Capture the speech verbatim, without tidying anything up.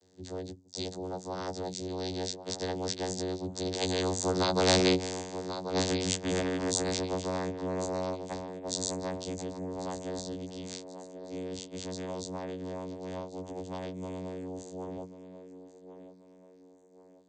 Úgyhogy két hónap hátra egy lényes, este most kezdődik úgy egy jobb formában lenni. Formában lenni is mielőtt összesek a fájkóra. Azt hiszem, hogy két hét múlva már kezdődik is. És, és azért az már egy olyan, olyan, ott, ott már egy nagyon-nagyon jó forma.